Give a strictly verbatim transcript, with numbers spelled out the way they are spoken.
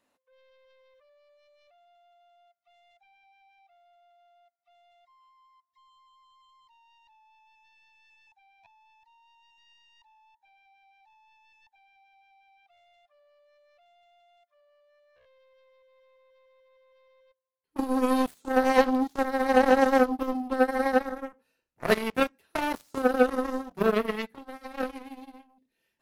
By the castle they gleam,